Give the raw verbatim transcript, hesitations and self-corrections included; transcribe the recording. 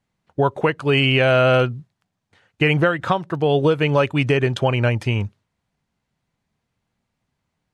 we're quickly uh, getting very comfortable living like we did in twenty nineteen.